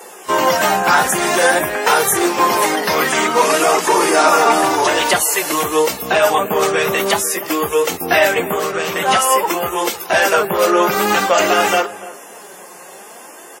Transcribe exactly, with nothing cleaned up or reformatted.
Jasiguru, I want to be the Jasiguru, every moment the Jasiguru, I love